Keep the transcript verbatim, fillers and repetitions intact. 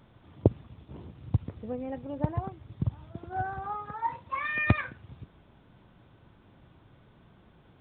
Сегодня нагруза на вам?